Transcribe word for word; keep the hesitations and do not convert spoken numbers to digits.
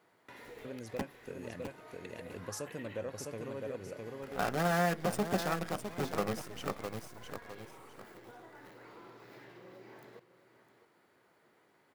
بالنسبه لك يعني يعني اتبسطت انك جربت التجربه دي التجربه دي انا اتبسطت عشان خدت خبره بس مش اكتر بس مش اكتر بس